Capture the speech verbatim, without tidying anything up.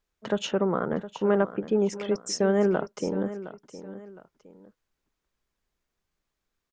Tracce romane, come la P in iscrizione latin.